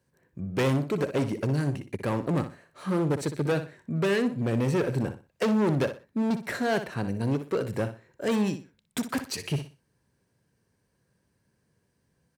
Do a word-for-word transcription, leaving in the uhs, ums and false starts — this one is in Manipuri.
ꯕꯦꯡꯛꯇꯨꯗ ꯑꯩꯒꯤ ꯑꯉꯥꯡꯒꯤ ꯑꯦꯀꯥꯎꯟꯠ ꯑꯃ ꯍꯥꯡꯕ ꯆꯠꯄꯗ ꯕꯦꯡꯛ ꯃꯦꯅꯦꯖꯔ ꯑꯗꯨꯅ ꯑꯩꯉꯣꯟꯗ ꯃꯤꯈꯥ ꯊꯥꯅ ꯉꯥꯡꯂꯛꯄ ꯑꯗꯨꯗ ꯑꯩ ꯇꯨꯀꯠꯆꯈꯤ꯫